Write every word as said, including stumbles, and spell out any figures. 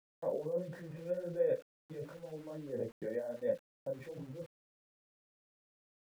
oranın kültürüne de yakın olman gerekiyor. Yani hani çok uzun